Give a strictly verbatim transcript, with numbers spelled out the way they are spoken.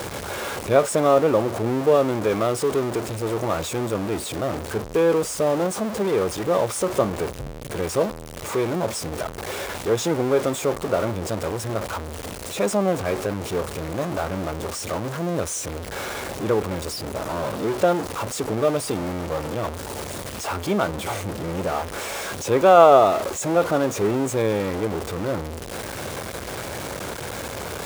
대학생활을 너무 공부하는 데만 쏟은 듯 해서 조금 아쉬운 점도 있지만 그때로서는 선택의 여지가 없었던 듯, 그래서 후회는 없습니다. 열심히 공부했던 추억도 나름 괜찮다고 생각합니다. 최선을 다했다는 기억 때문에 나름 만족스러운 한 해였음, 이라고 보내주셨습니다. 어, 일단 같이 공감할 수 있는 거는요, 자기 만족입니다. 제가 생각하는 제 인생의 모토는